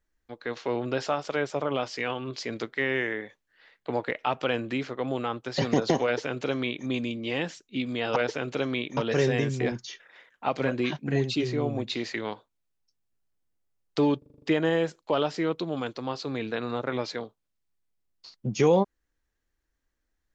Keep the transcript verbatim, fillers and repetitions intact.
Como que fue un desastre esa relación. Siento que como que aprendí, fue como un antes y un después entre mi, mi niñez y mi adolescencia, entre mi Aprendí adolescencia. mucho, Aprendí aprendí muchísimo, mucho. muchísimo. ¿Tú tienes, cuál ha sido tu momento más humilde en una relación? Yo